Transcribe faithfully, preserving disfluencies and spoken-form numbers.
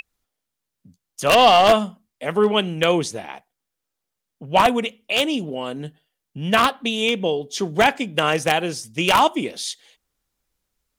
Duh. Everyone knows that. Why would anyone not be able to recognize that as the obvious?